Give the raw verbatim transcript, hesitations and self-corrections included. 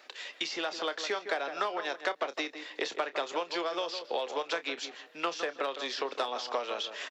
I si la selecció encara no ha guanyat cap partit és perquè els bons jugadors o els bons equips no sempre els hi surten les coses.